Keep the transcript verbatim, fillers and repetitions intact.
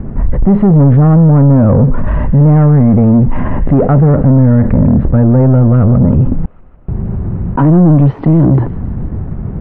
This is Jean Morneau narrating The Other Americans by Leila Lelani. I don't understand.